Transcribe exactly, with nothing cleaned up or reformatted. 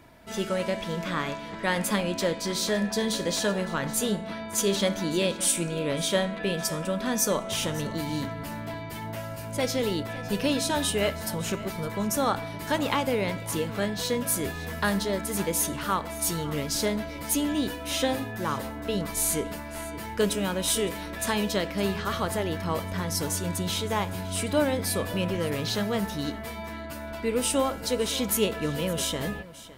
提供一个平台，让参与者置身真实的社会环境，切身体验虚拟人生，并从中探索生命意义。在这里，你可以上学、从事不同的工作，和你爱的人结婚生子，按着自己的喜好经营人生，经历生老病死。更重要的是，参与者可以好好在里头探索现今世代许多人所面对的人生问题，比如说这个世界有没有神？